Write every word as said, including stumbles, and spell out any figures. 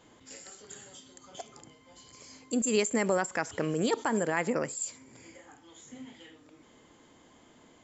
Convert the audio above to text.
интересная была сказка мне понравилась